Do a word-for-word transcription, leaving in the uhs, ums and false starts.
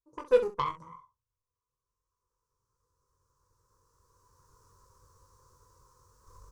친구들이 많아요.